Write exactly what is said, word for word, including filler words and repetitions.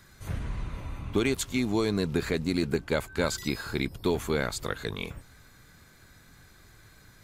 Турецкие воины доходили до Кавказских хребтов и Астрахани.